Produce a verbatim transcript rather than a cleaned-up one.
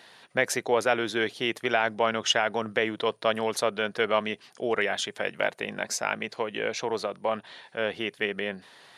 Mexikó az előző hét világbajnokságon bejutott a nyolcaddöntőbe, ami óriási fegyverténynek számít, hogy sorozatban hét vé bén